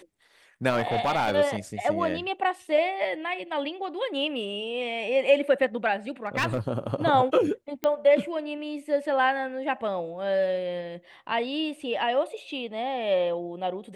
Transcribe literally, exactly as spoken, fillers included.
Não, é incomparável, sim, É, sim, é, o sim, é. anime é pra ser na, na língua do anime. E- Ele foi feito no Brasil, por acaso? Não. Então deixa o anime, sei sei lá, no Japão. É, aí, sim, aí eu assisti, né, o Naruto